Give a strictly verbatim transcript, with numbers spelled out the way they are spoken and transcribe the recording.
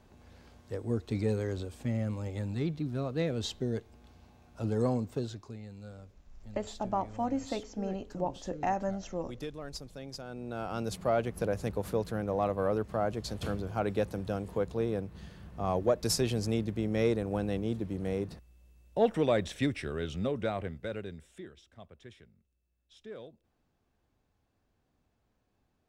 that work together as a family, and they develop, they have a spirit of their own physically in the in It's the about forty-six minutes walk to Evans Road. We did learn some things on, uh, on this project that I think will filter into a lot of our other projects in terms of how to get them done quickly and uh, what decisions need to be made and when they need to be made. Ultralight's future is no doubt embedded in fierce competition. Still,